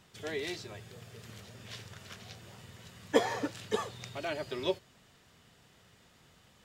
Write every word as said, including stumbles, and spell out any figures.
Very easily. I don't have to look.